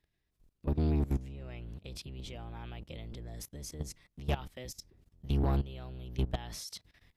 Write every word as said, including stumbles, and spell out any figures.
we're going to be reviewing a T V show, and I might get into this. This is The Office, the one, the only, the best.